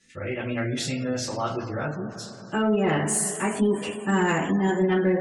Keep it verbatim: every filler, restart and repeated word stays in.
right? I mean, are you seeing this a lot with your athletes? Oh, yes. I think, uh, you know, the number